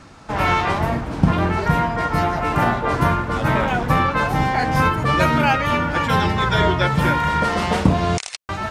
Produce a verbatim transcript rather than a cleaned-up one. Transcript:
А что нам не дают общаться?